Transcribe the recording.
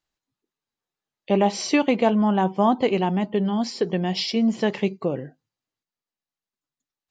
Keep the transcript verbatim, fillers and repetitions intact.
Elle assure également la vente et la maintenance de machines agricoles.